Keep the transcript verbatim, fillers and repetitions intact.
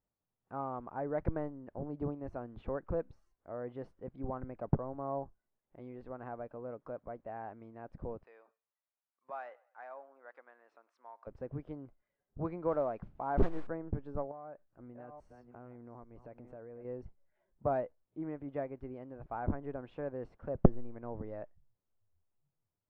Um, I recommend only doing this on short clips, or just if you want to make a promo and you just want to have like a little clip like that. I mean, that's cool too. But I only recommend this on small clips. Like we can, we can go to like five hundred frames, which is a lot. I mean, that's I don't even know how many seconds that really is. But even if you drag it to the end of the five hundred, I'm sure this clip isn't even over yet.